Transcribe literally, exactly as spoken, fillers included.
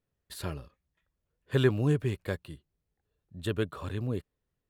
ଶାଳ, ହେଲେ ମୁଁ ଏବେ ଏକାକୀ, ଯେବେ ଘରେ ମୁଁ ଏ